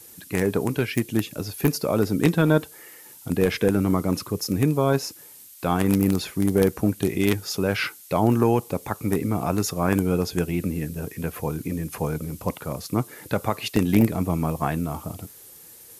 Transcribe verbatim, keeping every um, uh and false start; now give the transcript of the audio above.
Gehälter unterschiedlich. Also findest du alles im Internet. An der Stelle nochmal ganz kurz ein Hinweis. dein-freeway.de slash download. Da packen wir immer alles rein, über das wir reden hier in der, in der Folge, in den Folgen, im Podcast. Ne? Da packe ich den Link einfach mal rein nachher.